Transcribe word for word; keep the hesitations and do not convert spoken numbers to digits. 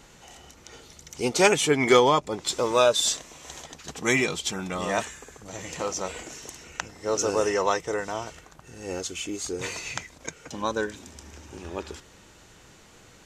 The antenna shouldn't go up unless the radio's turned on. Yeah, it goes up. It goes up whether you like it or not. Yeah, that's what she said. Some other... You know, what the...